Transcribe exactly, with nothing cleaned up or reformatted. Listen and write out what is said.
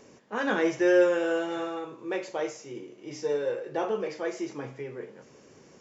Ah no, it's the McSpicy. It's a double McSpicy is my favourite you know